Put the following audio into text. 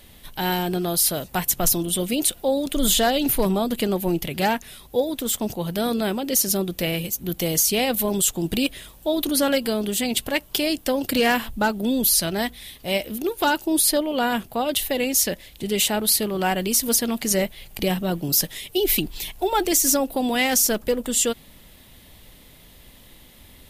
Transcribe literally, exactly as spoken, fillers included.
Ah, na nossa participação dos ouvintes, outros já informando que não vão entregar, outros concordando, é uma decisão do, T R, do T S E, vamos cumprir, outros alegando, gente, para que então criar bagunça, né? É, não vá com o celular, qual a diferença de deixar o celular ali se você não quiser criar bagunça? Enfim, uma decisão como essa, pelo que o senhor